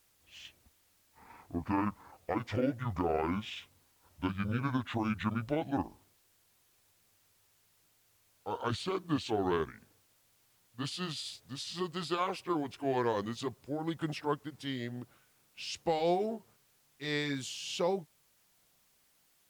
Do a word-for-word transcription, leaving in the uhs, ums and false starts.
Okay? I told you guys that you needed to trade Jimmy Butler. I, I said this already. This is this is a disaster what's going on. This is a poorly constructed team. Spo is so